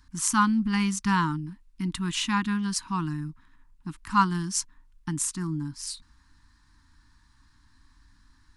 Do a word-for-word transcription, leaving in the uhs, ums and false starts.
The sun blazed down into a shadowless hollow of colours and stillness.